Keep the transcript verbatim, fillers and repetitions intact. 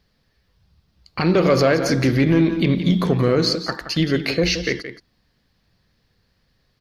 Andererseits gewinnen im E-Commerce aktive Cashback.